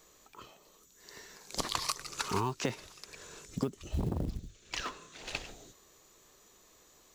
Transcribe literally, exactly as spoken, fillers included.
Okay, good.